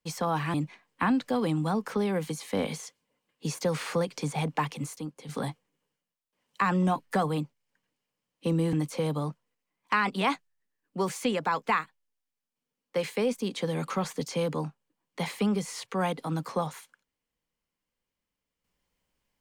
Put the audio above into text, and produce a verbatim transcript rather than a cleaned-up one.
he saw hanging, and going well clear of his face, he still flicked his head back instinctively. I'm not going. He moved on the table. Aren't ya? We'll see about that. They faced each other across the table, their fingers spread on the cloth.